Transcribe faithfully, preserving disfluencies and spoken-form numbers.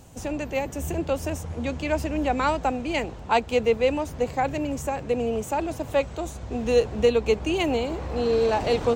de T H C, entonces yo quiero hacer un llamado también a que debemos dejar de minimizar, de minimizar los efectos de, de lo que tiene la, el